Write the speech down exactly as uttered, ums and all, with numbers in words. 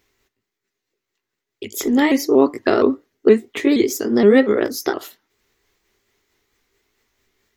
It's a nice walk though, with trees and a river and stuff.